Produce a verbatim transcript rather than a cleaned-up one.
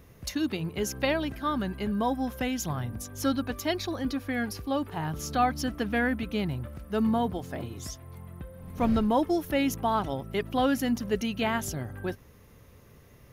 Tubing is fairly common in mobile phase lines, so the potential interference flow path starts at the very beginning, the mobile phase. From the mobile phase bottle, it flows into the degasser with